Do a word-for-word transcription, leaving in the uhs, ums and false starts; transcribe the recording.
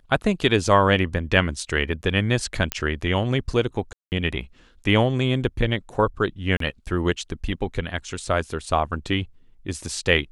I think it has already been demonstrated that in this country, the only political community, the only independent corporate unit through which the people can exercise their sovereignty is the state.